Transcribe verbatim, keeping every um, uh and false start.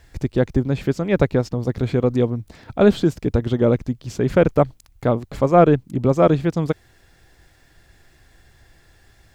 Galaktyki aktywne świecą nie tak jasno w zakresie radiowym, ale wszystkie, także galaktyki Seyferta, kwazary i blazary świecą w zakresie